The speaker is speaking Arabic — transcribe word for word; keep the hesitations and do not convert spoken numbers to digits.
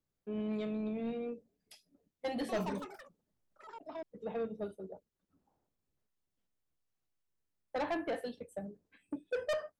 مم، هند صبري. كنت بحب المسلسل ده. صراحة انت اسئلتك سهلة.